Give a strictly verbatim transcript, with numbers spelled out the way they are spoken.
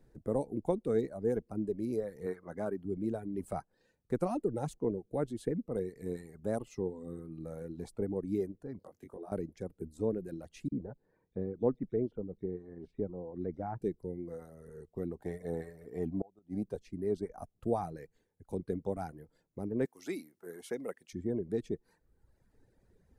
Però un conto è avere pandemie eh, magari duemila anni fa, che tra l'altro nascono quasi sempre eh, verso eh, l'estremo oriente, in particolare in certe zone della Cina. Eh, molti pensano che siano legate con eh, quello che è, è il modo di vita cinese attuale, contemporaneo, ma non è così. Eh, sembra che ci siano invece